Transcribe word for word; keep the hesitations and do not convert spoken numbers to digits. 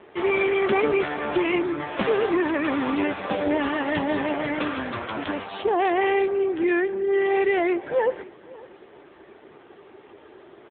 Geçen günlere